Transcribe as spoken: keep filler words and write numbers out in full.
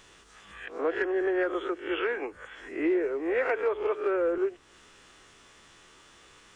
Но, тем не менее, это все-таки жизнь. И мне хотелось просто...